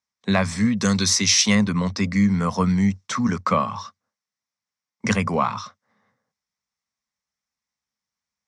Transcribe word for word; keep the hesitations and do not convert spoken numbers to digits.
La vue d'un de ces chiens de Montaigu me remue tout le corps. Grégoire.